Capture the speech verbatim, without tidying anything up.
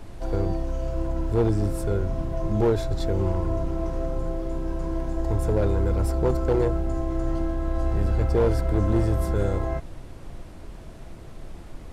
выразиться больше, чем танцевальными расходками. И хотелось приблизиться